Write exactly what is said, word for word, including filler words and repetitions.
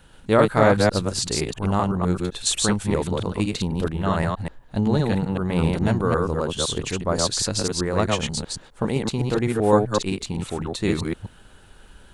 The archives of the state were not removed to Springfield until eighteen thirty-nine, and Lincoln remained a member of the legislature by successive re-elections from eighteen thirty-four to eighteen forty-two.